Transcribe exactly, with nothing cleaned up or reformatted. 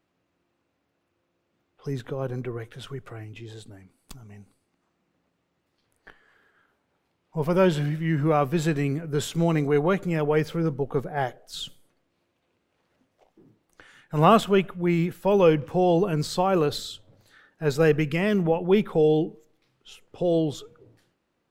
Please guide and direct us, we pray in Jesus' name. Amen. Well, for those of you who are visiting this morning, we're working our way through the book of Acts. And last week we followed Paul and Silas as they began what we call Paul's